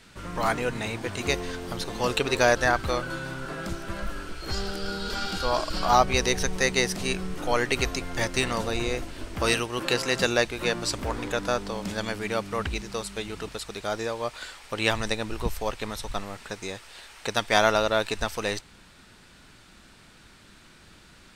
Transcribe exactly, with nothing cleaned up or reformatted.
पुरानी और नई पे, ठीक है। हम इसको खोल के भी दिखा देते हैं आपको। तो आप ये देख सकते हैं कि इसकी क्वालिटी कितनी बेहतरीन हो गई है। और ये रुक रुक के इसलिए चल रहा है क्योंकि अब सपोर्ट नहीं करता, तो जब मैं वीडियो अपलोड की थी तो उस पर यूट्यूब पर इसको दिखा दिया होगा। और ये हमने देखा बिल्कुल फोर के में इसको कन्वर्ट कर दिया है। कितना प्यारा लग रहा है, कितना फुल एच